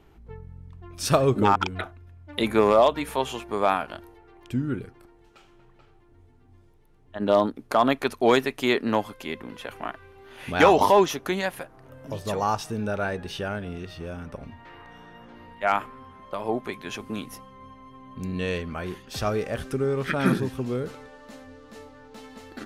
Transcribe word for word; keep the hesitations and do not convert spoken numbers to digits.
Dat zou ik nou, ook doen. Ik wil wel die fossils bewaren. Tuurlijk. En dan kan ik het ooit een keer nog een keer doen, zeg maar. maar ja, Yo, als, gozer, kun je even... Als de zo... laatste in de rij de shiny is, ja, dan... Ja, dat hoop ik dus ook niet. Nee, maar zou je echt treurig zijn als dat gebeurt?